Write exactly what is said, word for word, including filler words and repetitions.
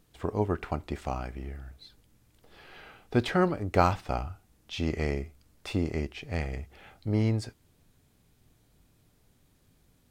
for over twenty-five years. The term Gatha, G A T H A, means